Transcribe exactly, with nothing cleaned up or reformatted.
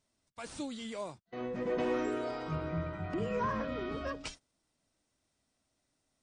Спасу ее!